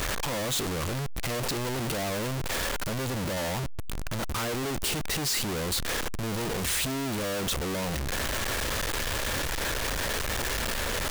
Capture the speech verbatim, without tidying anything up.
Paused, eleven, panting in the gallery under the ball, and idly kicked his heels, moving a few yards along.